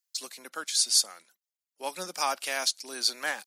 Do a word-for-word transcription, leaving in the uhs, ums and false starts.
looking to purchase a son. Welcome to the podcast, Liz and Matt.